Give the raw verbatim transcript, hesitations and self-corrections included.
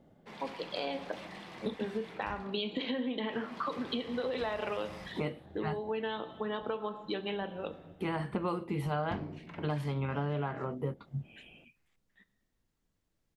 Ok, eso. Entonces también se terminaron comiendo el arroz. Tuvo buena, buena promoción el arroz. Quedaste bautizada la señora del arroz de atún.